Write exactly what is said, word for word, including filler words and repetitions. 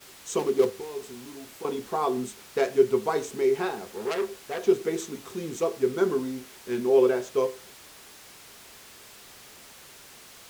some of your bugs and little funny problems that your device may have, all right? That just basically cleans up your memory and all of that stuff.